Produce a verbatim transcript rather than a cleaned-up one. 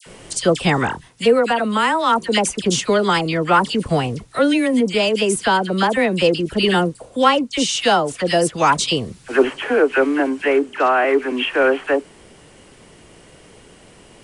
Still camera. They were about a mile off the Mexican shoreline near Rocky Point. Earlier in the day, they saw the mother and baby putting on quite the show for those watching. There was two of them, and they dive and show us that